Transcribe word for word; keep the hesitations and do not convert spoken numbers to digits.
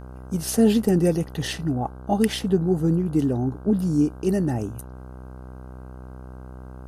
Il s'agit d'un dialecte chinois enrichi de mots venus des langues oudihé et nanaï.